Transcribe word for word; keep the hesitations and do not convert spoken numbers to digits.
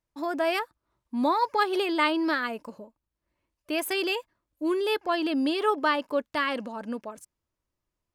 महोदया, म पहिले लाइनमा आएको हो, त्यसैले उनले पहिले मेरो बाइकको टायर भर्नुपर्छ।